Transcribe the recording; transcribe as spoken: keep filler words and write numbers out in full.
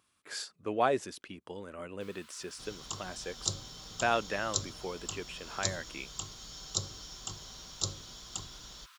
The wisest people in our limited system of classics bowed down before the Egyptian hierarchy.